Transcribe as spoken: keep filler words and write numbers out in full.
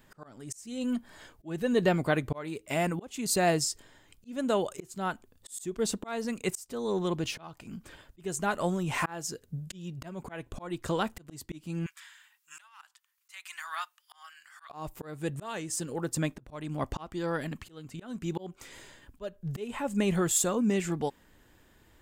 currently seeing within the Democratic Party. And what she says, even though it's not super surprising, it's still a little bit shocking, because not only has the Democratic Party, collectively speaking, not taken her up on her offer of advice in order to make the party more popular and appealing to young people, but they have made her so miserable